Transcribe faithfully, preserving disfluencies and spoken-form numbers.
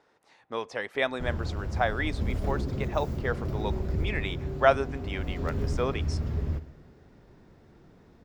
Military family members and retirees would be forced to get health care from the local community rather than D O D-run facilities.